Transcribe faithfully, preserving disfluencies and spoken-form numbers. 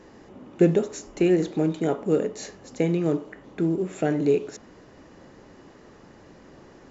The dog's tail is pointing upwards, standing on two front legs.